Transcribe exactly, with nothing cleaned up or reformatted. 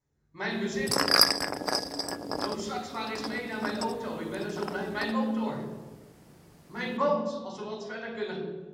Mijn bezit. Oh, straks maar eens mee naar mijn auto. Ik ben er zo blij. Mijn motor. Mijn boot, als we wat verder kunnen.